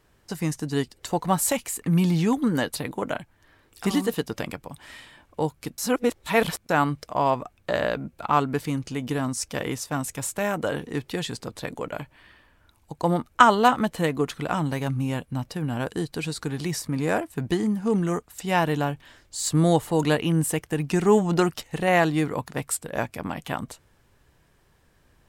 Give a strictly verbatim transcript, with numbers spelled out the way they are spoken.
så finns det drygt två komma sex miljoner trädgårdar. Det är ja. lite fint att tänka på. Och så är det tre procent av eh, all befintlig grönska i svenska städer utgörs just av trädgårdar. Och om alla med trädgård skulle anlägga mer naturnära ytor så skulle livsmiljöer för bin, humlor, fjärilar, småfåglar, insekter, grodor, kräldjur och växter öka markant.